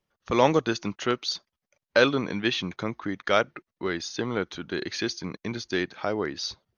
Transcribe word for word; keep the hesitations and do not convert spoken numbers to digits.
For longer distance trips, Alden envisioned concrete guideways similar to the existing interstate highways.